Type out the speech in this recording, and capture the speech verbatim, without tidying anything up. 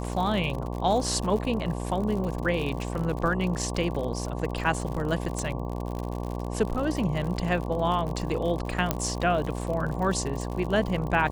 flying, all smoking and foaming with rage from the burning stables of the Castle Berlifitzing. Supposing him to have belonged to the old Count's stud of foreign horses, we led him back